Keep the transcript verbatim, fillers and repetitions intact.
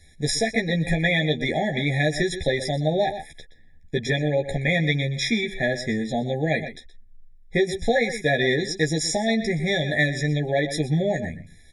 The second in command of the army has his place on the left. The general commanding-in-chief has his on the right. His place, that is, is assigned to him as in the rites of mourning.